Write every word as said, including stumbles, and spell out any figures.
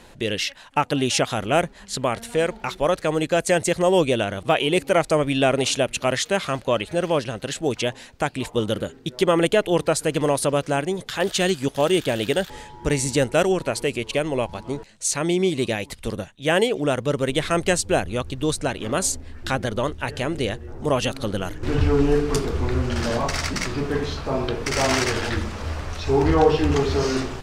berish, aqlli shaharlar, smart ferm, axborot kommunikatsiya texnologiyalari va elektr avtomobillarini ishlab chiqarishda hamkorlikni rivojlantirish bo'yicha taklif bildirdi. Ikki mamlakat o'rtasidagi munosabatlarning qanchalik yuqori ekanligini prezidentlar o'rtasida kechgan muloqotning samimiyligi aytib turdi. Ya'ni ular bir-biriga hamkasblar yoki do'stlar emas, qadrdon akam deya murojaat qildilar.